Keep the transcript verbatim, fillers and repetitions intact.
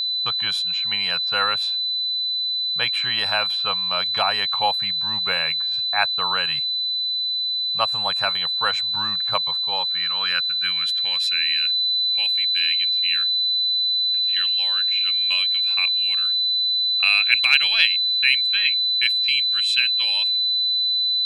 Thucus and Shemini Atzeres. Make sure you have some uh, Gaia coffee brew bags at the ready. Nothing like having a fresh brewed cup of coffee, and all you have to do is toss a uh, coffee bag into your into your large uh, mug of hot water. Uh, and by the way, same thing, fifteen percent off